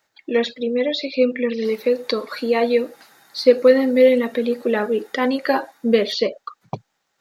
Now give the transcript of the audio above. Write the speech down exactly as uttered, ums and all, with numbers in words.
Los primeros ejemplos del efecto giallo se pueden ver en la película británica "Berserk".